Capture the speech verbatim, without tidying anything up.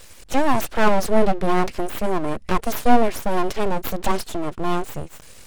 Joan's powers went beyond concealment at the slower, so intended suggestion of Nancy's.